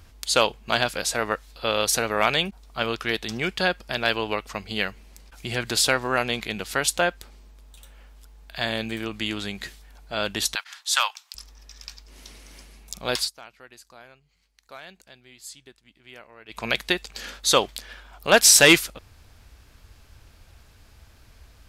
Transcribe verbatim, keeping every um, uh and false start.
So I have a server, uh, server running. I will create a new tab and I will work from here. We have the server running in the first tab, and we will be using uh, this tab. So let's start Redis client, client and we see that we, we are already connected. So let's save